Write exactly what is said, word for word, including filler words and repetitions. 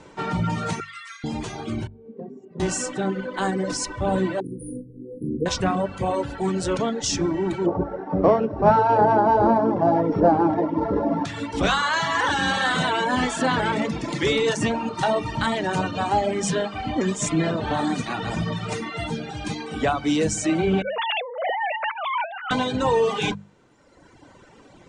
Das Knistern eines Feuers, der Staub auf unseren Schuhen. Und frei sein, frei sein, wir sind auf einer Reise ins Nirvana. Ja, wir sehen Nori.